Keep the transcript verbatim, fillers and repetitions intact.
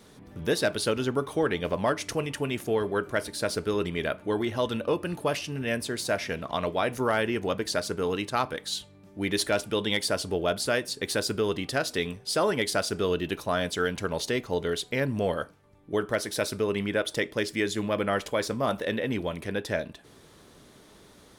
This episode is a recording of a March twenty twenty-four WordPress Accessibility Meetup, where we held an open question and answer session on a wide variety of web accessibility topics. We discussed building accessible websites, accessibility testing, selling accessibility to clients or internal stakeholders, and more. WordPress Accessibility Meetups take place via Zoom webinars twice a month, and anyone can attend.